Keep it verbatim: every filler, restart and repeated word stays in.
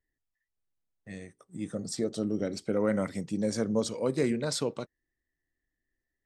eh, y conocí otros lugares, pero bueno, Argentina es hermoso. Oye, hay una sopa